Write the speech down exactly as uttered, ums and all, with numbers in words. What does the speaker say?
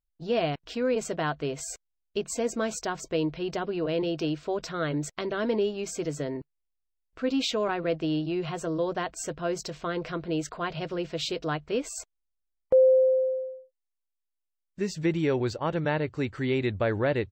Yeah, curious about this. It says my stuff's been P W N E D four times, and I'm an E U citizen. Pretty sure I read the E U has a law that's supposed to fine companies quite heavily for shit like this? This video was automatically created by Reddit.